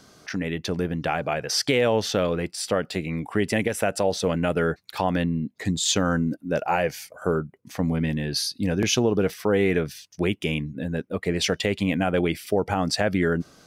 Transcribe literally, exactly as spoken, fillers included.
indoctrinated to live and die by the scale. So they start taking creatine. I guess that's also another common concern that I've heard from women is, you know, they're just a little bit afraid of weight gain, and that, okay, they start taking it, now they weigh four pounds heavier. And